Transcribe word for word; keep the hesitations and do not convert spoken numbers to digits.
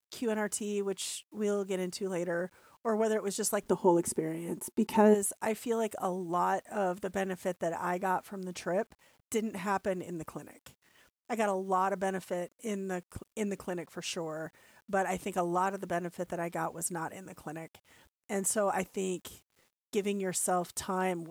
Q N R T, which we'll get into later, or whether it was just like the whole experience, because I feel like a lot of the benefit that I got from the trip didn't happen in the clinic. I got a lot of benefit in the in the clinic for sure, but I think a lot of the benefit that I got was not in the clinic. And so I think giving yourself time